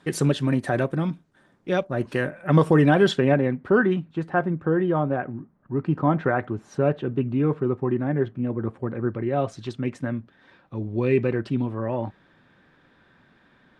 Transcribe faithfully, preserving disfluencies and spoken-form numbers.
get so much money tied up in them. Yep. Like uh, I'm a 49ers fan, and Purdy, just having Purdy on that r- rookie contract was such a big deal for the 49ers being able to afford everybody else. It just makes them a way better team overall.